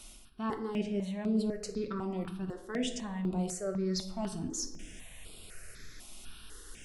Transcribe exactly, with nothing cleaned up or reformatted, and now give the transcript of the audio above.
That night his rooms were to be honored for the first time by Sylvia's presence.